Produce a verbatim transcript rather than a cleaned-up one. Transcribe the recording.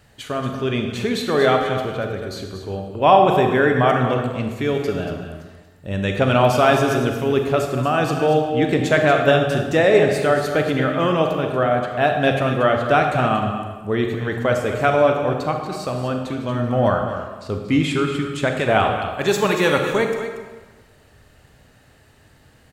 from including two-story options, which I think is super cool, all with a very modern look and feel to them. And they come in all sizes and they're fully customizable. You can check out them today and start speccing your own Ultimate Garage at metron garage dot com, where you can request a catalog or talk to someone to learn more. So be sure to check it out. I just want to give a quick